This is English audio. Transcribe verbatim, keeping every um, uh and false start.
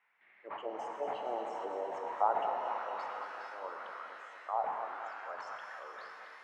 The constituency is a project based in Ford, on Scotland's west coast.